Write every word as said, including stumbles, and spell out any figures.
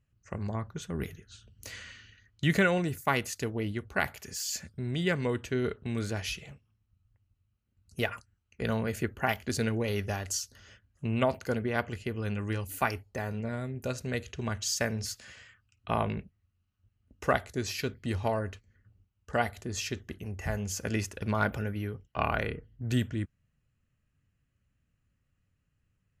from Marcus Aurelius. You can only fight the way you practice. Miyamoto Musashi. Yeah, you know, if you practice in a way that's not going to be applicable in a real fight, then um, doesn't make too much sense. Um, practice should be hard. Practice should be intense, at least in my point of view. I deeply